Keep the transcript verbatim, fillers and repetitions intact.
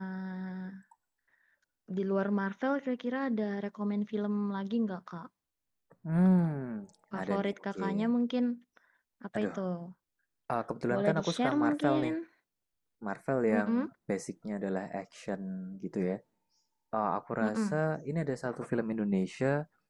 di luar Marvel kira-kira ada rekomen film lagi nggak, Kak? Hmm, Favorit ada kakaknya mungkin apa Aduh. itu? Uh, kebetulan Boleh kan aku suka Marvel mungkin? nih. Marvel yang mm-hmm. basicnya adalah action gitu ya. Uh, aku rasa mm-hmm. ini ada satu film Indonesia